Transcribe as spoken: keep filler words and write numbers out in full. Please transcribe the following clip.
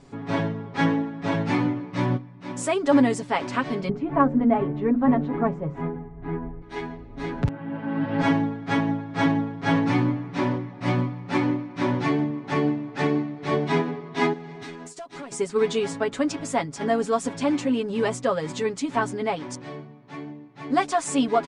Same dominoes effect happened in two thousand eight during financial crisis. Stock prices were reduced by twenty percent and there was loss of ten trillion U S dollars during two thousand eight. Let us see what